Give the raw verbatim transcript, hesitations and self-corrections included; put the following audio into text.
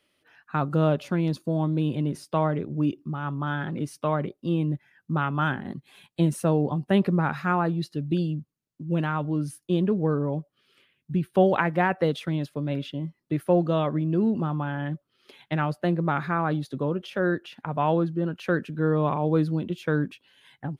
how God transformed me, and it started with my mind. It started in my mind. And so I'm thinking about how I used to be when I was in the world, before I got that transformation, before God renewed my mind. And I was thinking about how I used to go to church. I've always been a church girl. I always went to church. I'm